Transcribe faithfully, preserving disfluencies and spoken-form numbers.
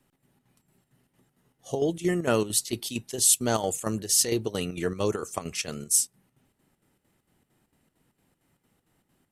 Hold your nose to keep the smell from disabling your motor functions.